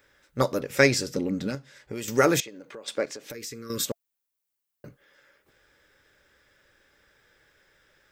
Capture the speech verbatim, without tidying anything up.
Not that it phases the Londoner, who is relishing the prospect of facing Arsenal.